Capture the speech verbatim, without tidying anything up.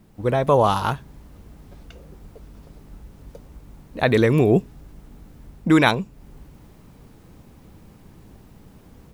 กูก็ได้ปะวะอ่ะเดี๋ยวเลี้ยงหมูดูหนัง